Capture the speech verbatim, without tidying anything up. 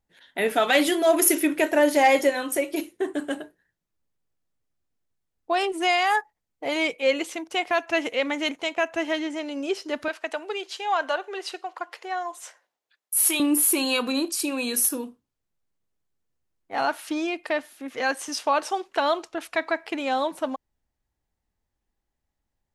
Aí me fala, vai de novo esse filme que é tragédia, né? Não sei o quê. Pois é, ele, ele sempre tem aquela tragédia, mas ele tem aquela tragédia no início, depois fica tão bonitinho. Eu adoro como eles ficam com a criança. Sim, sim, é bonitinho isso. Ela fica, fi- elas se esforçam tanto pra ficar com a criança.